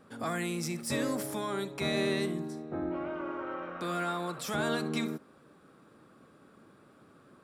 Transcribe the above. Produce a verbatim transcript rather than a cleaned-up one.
aren't easy to forget, but I will try looking